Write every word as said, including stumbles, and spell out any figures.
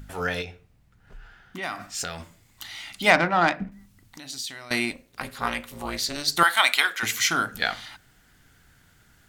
Ray. Yeah. So. Yeah, they're not necessarily iconic voices. They're iconic characters for sure. Yeah.